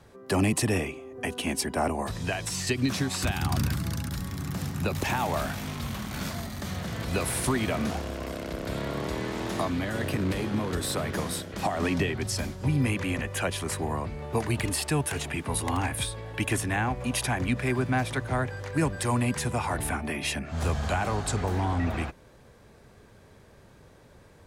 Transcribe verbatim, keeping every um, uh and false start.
Donate today at cancer dot org. That signature sound, the power, the freedom. American-made motorcycles, Harley-Davidson. We may be in a touchless world, but we can still touch people's lives. Because now, each time you pay with MasterCard, we'll donate to the Heart Foundation. The battle to belong begins.